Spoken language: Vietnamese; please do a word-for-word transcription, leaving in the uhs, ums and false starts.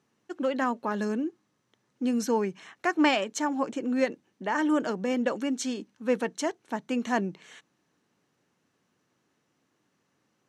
trước nỗi đau quá lớn. Nhưng rồi, các mẹ trong hội thiện nguyện đã luôn ở bên động viên chị về vật chất và tinh thần.